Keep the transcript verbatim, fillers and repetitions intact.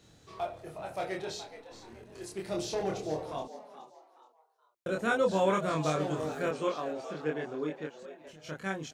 سەرەتا لەو باوەڕەدان بارودۆخەکە زۆر ئاڵۆزتر دەبێت لەوەی پێشەکانی